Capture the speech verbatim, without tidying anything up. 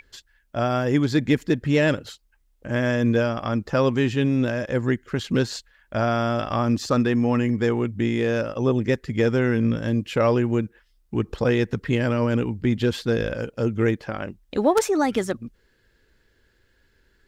Uh, he was a gifted pianist. And uh, on television, uh, every Christmas, uh, on Sunday morning, there would be a, a little get-together, and, and Charlie would, would play at the piano, and it would be just a, a great time. What was he like as a